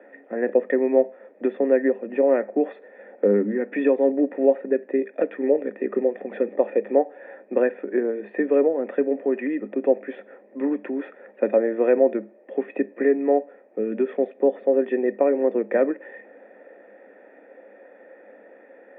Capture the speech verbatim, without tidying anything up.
à n'importe quel moment de son allure durant la course. Euh, il a plusieurs embouts pour pouvoir s'adapter à tout le monde, la télécommande fonctionne parfaitement. Bref, euh, c'est vraiment un très bon produit, d'autant plus Bluetooth, ça permet vraiment de profiter pleinement euh, de son sport sans être gêné par le moindre câble.